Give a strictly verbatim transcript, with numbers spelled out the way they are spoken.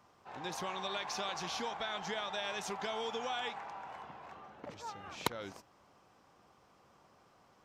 And this one on the leg side, it's a short boundary out there. This will go all the way. Just shows.